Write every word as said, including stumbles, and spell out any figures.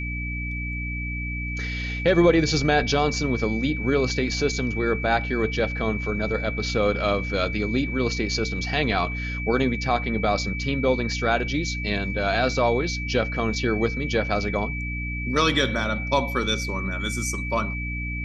Hey everybody, this is Matt Johnson with Elite Real Estate Systems. We're back here with Jeff Cohn for another episode of uh, the Elite Real Estate Systems Hangout. We're going to be talking about some team building strategies, and uh, as always, Jeff Cohn is here with me. Jeff, how's it going? Really good, Matt. I'm pumped for this one, man. This is some fun.